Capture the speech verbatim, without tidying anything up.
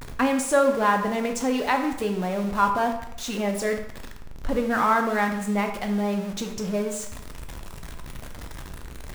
I am so glad that I may tell you everything, my own papa, she answered, putting her arm around his neck and laying her cheek to his.